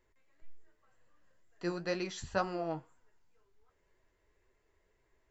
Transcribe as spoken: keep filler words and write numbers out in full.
ты удалишь само